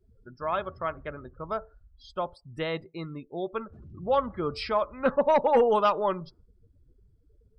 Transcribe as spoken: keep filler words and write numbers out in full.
the driver trying to get into cover. Stops dead in the open. One good shot. No, that one